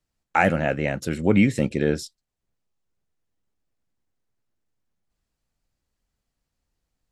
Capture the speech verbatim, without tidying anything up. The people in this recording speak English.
I don't have the answers. What do you think it is?